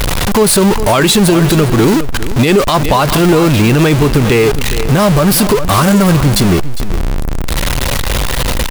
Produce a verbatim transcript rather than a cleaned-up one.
కోసం ఆడిషన్ జరుగుతున్నప్పుడు నేను ఆ పాత్రలో లీనమైపోతుంటే నా మనసుకు ఆనందం అనిపించింది.